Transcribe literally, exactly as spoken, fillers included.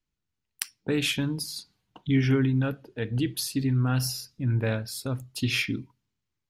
Patients usually note a deep-seated mass in their soft tissue.